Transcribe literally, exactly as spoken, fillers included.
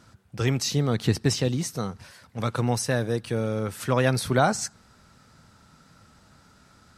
Dream Team qui est spécialiste. On va commencer avec euh, Florian Soulas.